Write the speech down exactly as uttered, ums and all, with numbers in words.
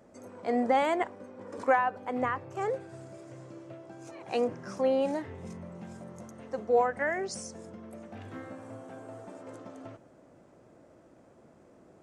And then grab a napkin and clean the borders.